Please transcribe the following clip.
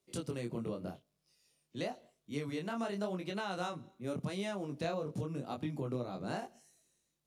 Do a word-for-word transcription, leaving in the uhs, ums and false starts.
துணையை கொண்டு வந்தார் இல்லையா? என்ன மாதிரி இருந்தால் உனக்கு என்ன ஆதாம், நீ ஒரு பையன், உனக்கு தேவை ஒரு பொண்ணு அப்படின்னு கொண்டு வராம